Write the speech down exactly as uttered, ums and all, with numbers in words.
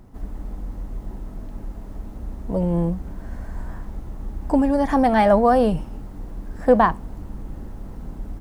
มึงกูไม่รู้จะทำยังไงแล้วเว้ยคือแบบ